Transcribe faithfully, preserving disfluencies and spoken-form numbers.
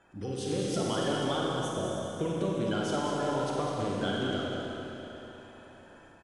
भोंसलेन समाजांत मान आसता, पूण तो विलासा वांगडा वचपाक भंयतालीना.